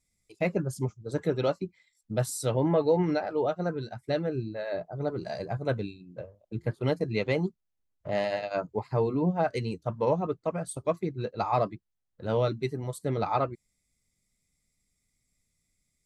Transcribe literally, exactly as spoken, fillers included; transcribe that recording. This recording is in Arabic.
فاكر بس مش متذكر دلوقتي. بس هم جم نقلوا اغلب الافلام ال- اغلب ال- اغلب ال- الكرتونات الياباني، آه وحولوها يعني طبقوها بالطابع الثقافي العربي، اللي هو البيت المسلم العربي.